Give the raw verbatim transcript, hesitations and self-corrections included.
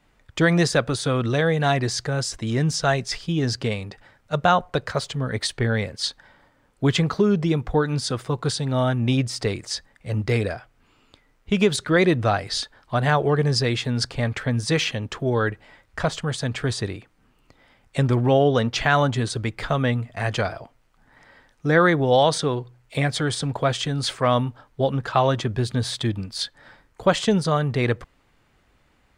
During this episode, Larry and I discuss the insights he has gained about the customer experience, which include the importance of focusing on need states and data. He gives great advice on how organizations can transition toward customer centricity and the role and challenges of becoming agile. Larry will also answer some questions from Walton College of Business students, questions on data.